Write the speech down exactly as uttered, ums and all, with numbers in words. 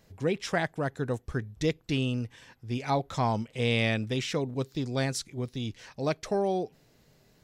Great track record of predicting the outcome, and they showed with the landscape, with the electoral